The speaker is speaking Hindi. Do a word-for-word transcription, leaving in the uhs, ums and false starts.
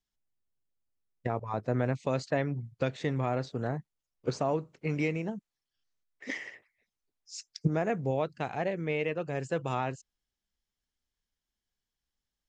क्या बात है, मैंने फर्स्ट टाइम दक्षिण भारत सुना है। और साउथ इंडियन ही ना। मैंने बहुत खा, अरे मेरे तो घर से बाहर